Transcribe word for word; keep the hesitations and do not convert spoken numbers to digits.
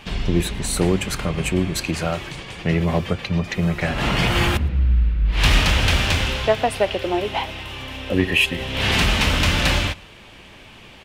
कभी उसकी सोच, उसका वजूद, उसकी ज़ात मेरी मोहब्बत की मुट्ठी में कैद है। क्या फैसला किया तुम्हारी बहन? अभी कुछ नहीं।